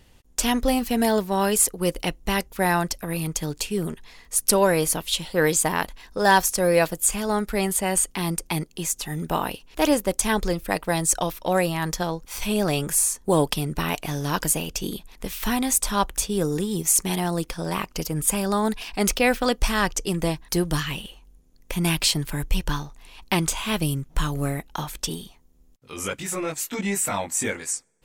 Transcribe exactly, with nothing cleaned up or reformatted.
Template female voice with a background oriental tune. Stories of Scheherazade, love story of a Ceylon princess and an Eastern boy. That is the Template fragrance of oriental feelings, woken by a Lacazette tea. The finest top tea leaves manually collected in Ceylon and carefully packed in the Dubai. Connection for people and having power of tea. Записано в студии Sound Service.